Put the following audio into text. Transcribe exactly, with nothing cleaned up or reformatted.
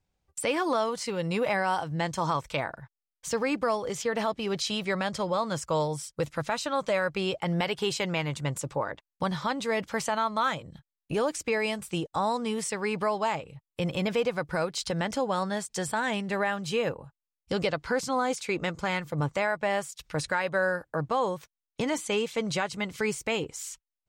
Say hello to a new era of mental health care. Cerebral is here to help you achieve your mental wellness goals with professional therapy and medication management support. one hundred percent online. You'll experience the all-new Cerebral Way, an innovative approach to mental wellness designed around you. You'll get a personalized treatment plan from a therapist, prescriber, or both in a safe and judgment-free space.